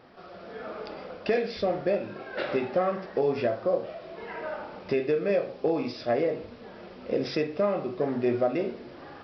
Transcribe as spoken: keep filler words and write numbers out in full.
Quelles sont belles tes tentes, ô Jacob, tes demeures, ô Israël. Elles s'étendent comme des vallées,